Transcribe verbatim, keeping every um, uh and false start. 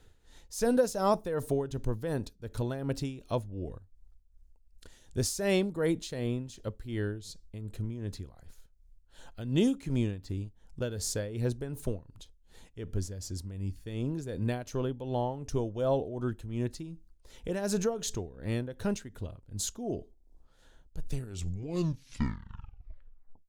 Send us out, therefore, to prevent the calamity of war. The same great change appears in community life. A new community, let us say, has been formed. It possesses many things that naturally belong to a well-ordered community. It has a drugstore and a country club and school. But there is one thing